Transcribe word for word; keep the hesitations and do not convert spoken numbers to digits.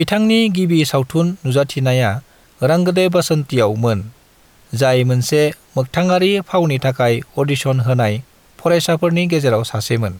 बिथांनि गिबि सावथुन नुजाथिनाया रंग दे बसंतीआव मोन, जाय मोनसे मोगथाङारि फावनि थाखाय अडिशन होनाय फरायसाफोरनि गेजेराव सासेमोन।